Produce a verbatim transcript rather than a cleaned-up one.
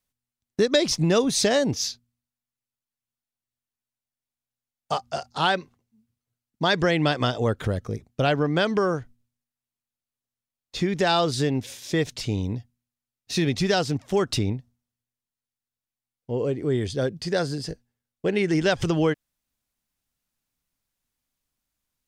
It makes no sense. Uh, I'm, my brain might not work correctly, but I remember two thousand fifteen, excuse me, two thousand fourteen. Well, what years? Uh, two thousand. When he, he left for the war.